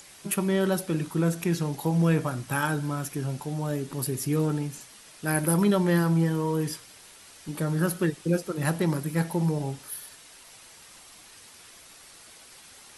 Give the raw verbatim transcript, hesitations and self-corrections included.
Mucho miedo a las películas que son como de fantasmas, que son como de posesiones. La verdad a mí no me da miedo eso. En cambio esas películas con esa temática como